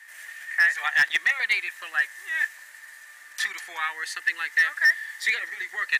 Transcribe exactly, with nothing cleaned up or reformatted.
Okay. So I, you marinate it for like yeah, two to four hours, something like that. Okay. So you got to really work it.